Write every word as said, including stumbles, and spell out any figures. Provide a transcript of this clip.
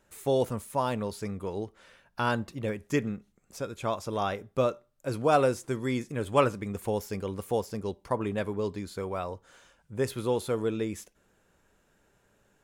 fourth and final single, and you know it didn't set the charts alight. But as well as the reason, you know, as well as it being the fourth single, the fourth single probably never will do so well. This was also released